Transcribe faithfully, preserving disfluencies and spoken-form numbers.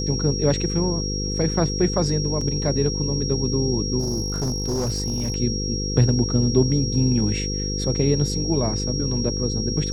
Tem um can... Eu acho que foi, uma... foi fazendo uma brincadeira com o nome do, do, do cantor, assim, aqui, pernambucano, Dominguinhos. Só que aí é no singular, sabe? O nome da produção. Depois tu